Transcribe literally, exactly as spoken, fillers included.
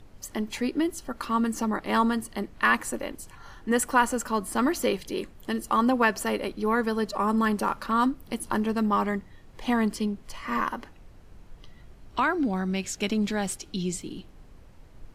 and treatments for common summer ailments and accidents. And this class is called Summer Safety, and it's on the website at your village online dot com. It's under the Modern Parenting tab. Armor makes getting dressed easy.